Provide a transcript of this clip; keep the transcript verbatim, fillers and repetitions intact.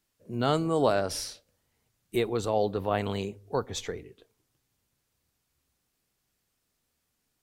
nonetheless, it was all divinely orchestrated.